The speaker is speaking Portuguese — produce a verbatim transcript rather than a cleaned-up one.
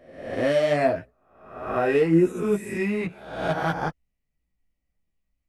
É, é isso sim.